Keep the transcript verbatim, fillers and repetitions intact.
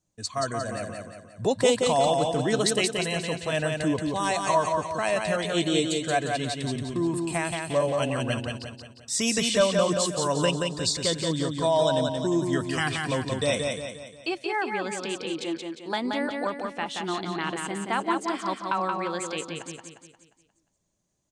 is harder than ever. Book a call with the Real Estate Financial Planner to apply our proprietary A D H strategies to improve cash flow on your rentals. See the show notes for a link to schedule your call and improve your cash flow today. If you're a real estate agent, lender, or professional in Madison that wants to help our real estate investors,